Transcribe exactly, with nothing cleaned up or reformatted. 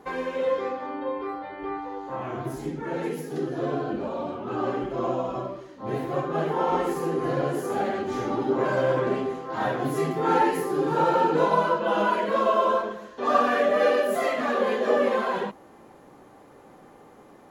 I will sing praise to the Lord my God, lift up my voice in the sanctuary. I will sing praise to the Lord my God.